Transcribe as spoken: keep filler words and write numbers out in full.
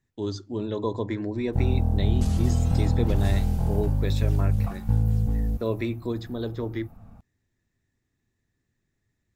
उस उन लोगों को भी मूवी अभी नई किस चीज़ पे बना है वो क्वेश्चन मार्क है। तो अभी कुछ मतलब जो भी